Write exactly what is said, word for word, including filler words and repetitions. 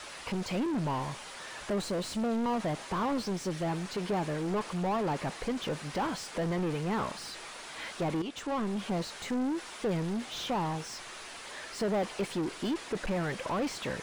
contain them all, though so small that thousands of them together look more like a pinch of dust than anything else. Yet each one has two thin shells, so that if you eat the parent oyster,